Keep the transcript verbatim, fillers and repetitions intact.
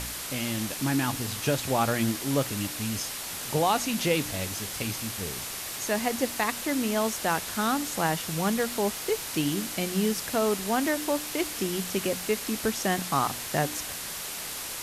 and my mouth is just watering looking at these glossy JPEGs of tasty food. So head to factormeals.com slash wonderful50 and use code wonderful fifty to get fifty percent off. That's